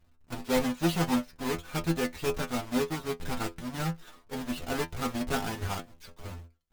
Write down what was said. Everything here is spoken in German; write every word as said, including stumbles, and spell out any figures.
An seinem Sicherungsgurt hatte der Kletterer mehrere Karabiner, um sich alle paar Meter einhaken zu können.